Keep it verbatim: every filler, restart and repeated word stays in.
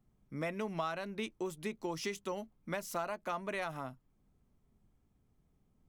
ਮੈਨੂੰ ਮਾਰਨ ਦੀ ਉਸ ਦੀ ਕੋਸ਼ਿਸ਼ ਤੋਂ ਮੈਂ ਸਾਰਾ ਕੰਬ ਰਿਹਾ ਹਾਂ।